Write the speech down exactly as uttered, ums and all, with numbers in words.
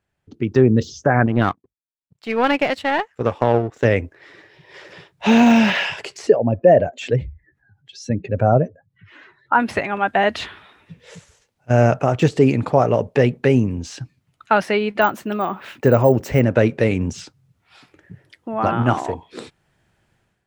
to be doing this standing up. Do you want to get a chair? For the whole thing. I could sit on my bed, actually. I'm just thinking about it. I'm sitting on my bed. Uh, but I've just eaten quite a lot of baked beans. Oh, so you're dancing them off? Did a whole tin of baked beans. Wow. Like nothing.